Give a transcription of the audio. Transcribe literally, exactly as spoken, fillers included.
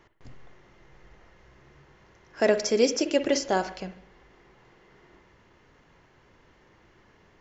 Характеристики приставки.